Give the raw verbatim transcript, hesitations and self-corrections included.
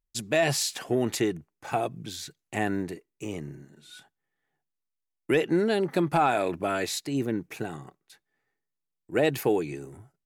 Best Haunted Pubs and Inns. Written and compiled by Stephen Plant. Read for you